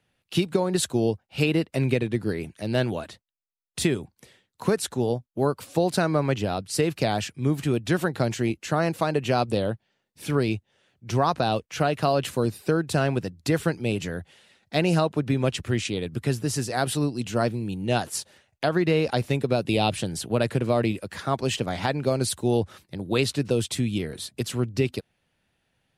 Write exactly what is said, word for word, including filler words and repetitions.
Keep going to school, hate it, and get a degree. And then what? Two, quit school, work full-time on my job, save cash, move to a different country, try and find a job there. Three, drop out, try college for a third time with a different major. Any help would be much appreciated because this is absolutely driving me nuts. Every day I think about the options, what I could have already accomplished if I hadn't gone to school and wasted those two years. It's ridiculous.